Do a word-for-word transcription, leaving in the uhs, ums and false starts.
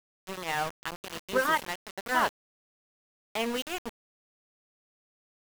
you know, I'm going to use right. this most of the right. And we didn't.